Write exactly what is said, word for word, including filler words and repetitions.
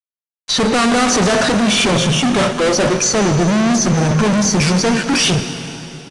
Cependant, ces attributions se superposent avec celles des ministres de la police Joseph Fouché.